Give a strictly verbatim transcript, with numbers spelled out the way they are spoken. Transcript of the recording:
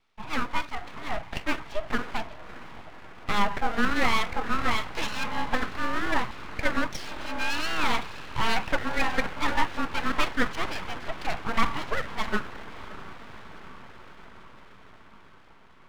Mais en fait, après, je participe en fait. Euh, comment, euh, comment euh, payer nos enfants, euh, comment cuisiner, euh, euh, comment la politique de santé mentale, enfin, tu vois, des, des trucs qu'on a besoin vraiment.